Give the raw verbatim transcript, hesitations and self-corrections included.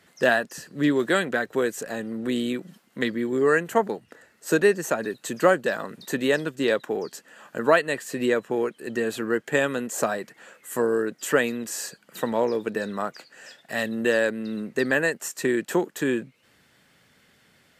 that we were going backwards and we maybe we were in trouble. So they decided to drive down to the end of the airport, and right next to the airport there's a repairment site for trains from all over Denmark, and um, they managed to talk to